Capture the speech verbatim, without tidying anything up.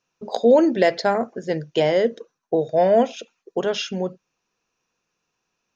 Kronblätter sind gelb, orange oder schmutzig.